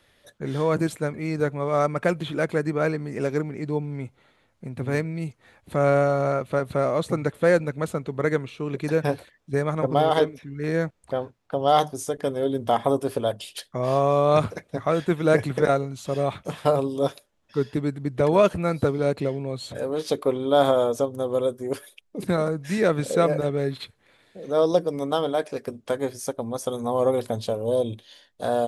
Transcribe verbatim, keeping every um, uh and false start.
اللي هو تسلم ايدك، ما بقى ما اكلتش الاكله دي بقى من الى غير من ايد امي. انت مم. فاهمني؟ ف... ف... فاصلا ده كفايه انك مثلا تبقى راجع من الشغل كده، زي ما احنا ما كان كنا معايا بنطلع من واحد الكليه. كان كان معايا واحد في السكن يقول لي انت حاطط إيه في الاكل. اه، حاطط إيه في الاكل فعلا الصراحه. الله. كنت بت- بتدوخنا انت بالاكل يا ابو ناصر. يا باشا كلها سمنه بلدي. اديها في السمنه يا باشا. لا والله كنا نعمل اكل، كنت اجي في السكن مثلا ان هو راجل كان شغال